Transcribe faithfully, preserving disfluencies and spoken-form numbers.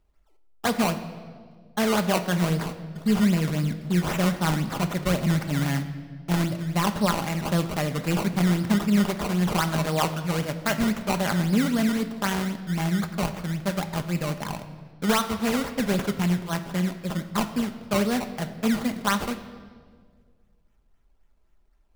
Okay. I love Walter Hayes. He's amazing. He's so fun. Such a great entertainer. And that's why I'm so excited that J C Penney and country music singer-songwriter Walter Hayes are partnering together on a new limited-time men's collection for the Everyday Gal. The Walter Hayes for J C Penney collection is an upbeat playlist of instant classics